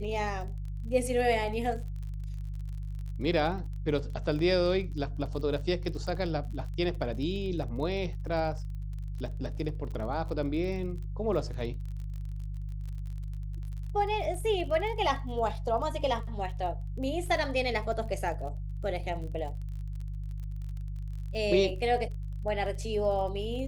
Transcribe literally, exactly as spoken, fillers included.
Tenía diecinueve años. Mira, pero hasta el día de hoy las, las fotografías que tú sacas las, las tienes para ti, las muestras, las, las tienes por trabajo también. ¿Cómo lo haces ahí? Poner, sí, poner que las muestro, vamos a decir que las muestro. Mi Instagram tiene las fotos que saco, por ejemplo. Eh, creo que buen archivo. Mi